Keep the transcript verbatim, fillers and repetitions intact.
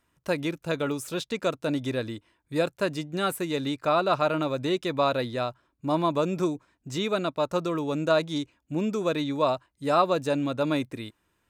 ಅರ್ಥಗಿರ್ಥಗಳು ಸೃಷ್ಟಿಕರ್ತನಿಗಿರಲಿ ವ್ಯರ್ಥ ಜಿಜ್ಞಾಸೆಯಲಿ ಕಾಲಹರಣವದೇಕೆ ಬಾರಯ್ಯಾ ಮಮ ಬಂಧೂ ಜೀವನ ಪಥದೊಳು ಒಂದಾಗಿ ಮುಂದುವರಿಯುವ ಯಾವ ಜನ್ಮದ ಮೈತ್ರಿ